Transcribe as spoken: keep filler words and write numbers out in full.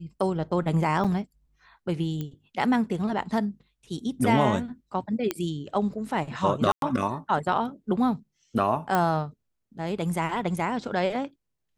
Tôi là tôi đánh giá ông đấy. Bởi vì đã mang tiếng là bạn thân thì ít Đúng ra rồi. có vấn đề gì ông cũng phải Đó, hỏi đó, rõ, đó, hỏi rõ đúng không? đó. Ờ, đấy đánh giá đánh giá ở chỗ đấy đấy.